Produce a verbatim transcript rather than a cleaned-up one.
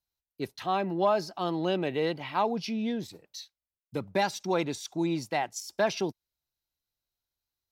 If time was unlimited, how would you use it? The best way to squeeze that special